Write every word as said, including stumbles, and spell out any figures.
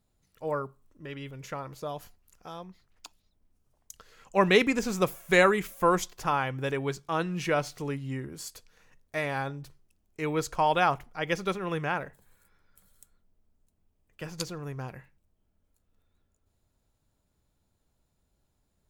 or maybe even Sean himself. Um, or maybe this is the very first time that it was unjustly used and it was called out. I guess it doesn't really matter. I guess it doesn't really matter.